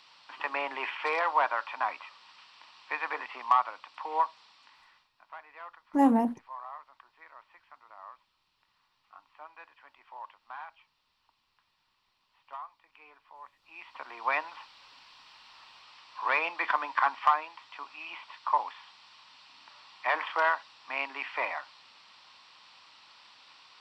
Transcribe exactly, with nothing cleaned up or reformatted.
to mainly fair weather tonight. Visibility moderate to poor. And finally the outlook for evet. twenty-four hours until zero six hundred hours on Sunday the twenty-fourth of March. Strong to gale force easterly winds. Rain becoming confined to east coast. Elsewhere mainly fair.